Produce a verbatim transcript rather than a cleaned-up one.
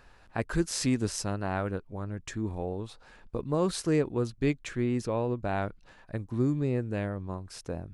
I could see the sun out at one or two holes, but mostly it was big trees all about, and gloomy in there amongst them.